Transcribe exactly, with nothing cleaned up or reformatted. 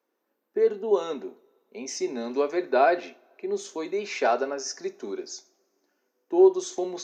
perdoando, ensinando a verdade que nos foi deixada nas Escrituras. Todos fomos